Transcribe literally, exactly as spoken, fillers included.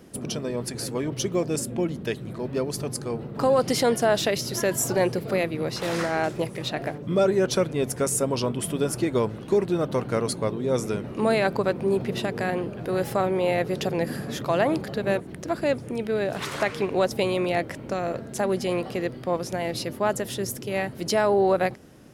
Rozpoczynających swoją przygodę z Politechniką Białostocką. Koło tysiąc sześćset studentów pojawiło się na Dniach Pieszaka. Maria Czarniecka z Samorządu Studenckiego, koordynatorka rozkładu jazdy. Moje akurat Dni Pieszaka były w formie wieczornych szkoleń, które trochę nie były aż takim ułatwieniem jak to cały dzień, kiedy poznają się władze wszystkie, wydziału.